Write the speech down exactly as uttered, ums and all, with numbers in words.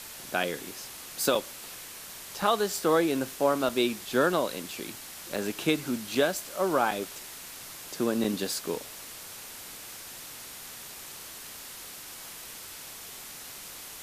diaries. So, tell this story in the form of a journal entry as a kid who just arrived to a ninja school.